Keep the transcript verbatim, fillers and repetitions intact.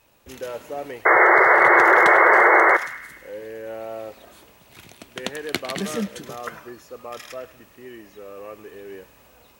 Da sami uh, they had a bomber and now there's about five B T Rs uh, around the area.